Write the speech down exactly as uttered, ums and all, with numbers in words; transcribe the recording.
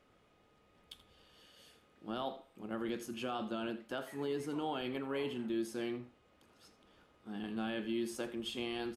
Well, whatever gets the job done, it definitely is annoying and rage-inducing. And I have used Second Chance